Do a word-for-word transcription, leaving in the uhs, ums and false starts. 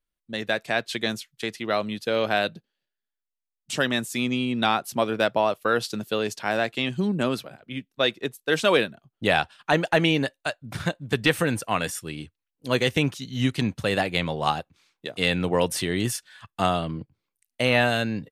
made that catch against J T Realmuto, had Trey Mancini not smother that ball at first and the Phillies tie that game, who knows what happened? You like it's there's no way to know. Yeah, I I mean uh, the difference, honestly, like I think you can play that game a lot yeah. in the World Series, um, and